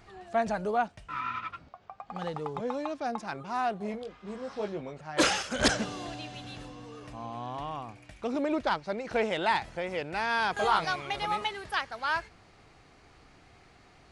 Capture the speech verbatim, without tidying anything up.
แฟนฉันดูป่ะไม่ได้ดูเฮ้ยเฮ้ยแล้วแฟนฉันพลาดพี่พี่ไม่ควรอยู่เมืองไทยดูดีวีดีดูอ๋อก็คือไม่รู้จักซันนี่เคยเห็นแหละเคยเห็นหน้าฝรั่งไม่ได้ว่าไม่รู้จักแต่ว่า